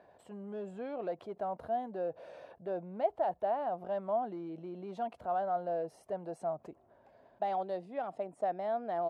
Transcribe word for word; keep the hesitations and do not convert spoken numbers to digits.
C'est une mesure là, qui est en train de, de mettre à terre vraiment les, les, les gens qui travaillent dans le système de santé. Bien, on a vu en fin de semaine